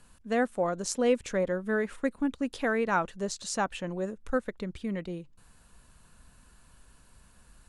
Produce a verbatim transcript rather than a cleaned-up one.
Therefore, the slave trader very frequently carried out this deception with perfect impunity.